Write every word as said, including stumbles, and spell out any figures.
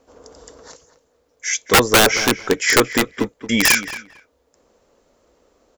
Что за ошибка? Чё ты тупишь?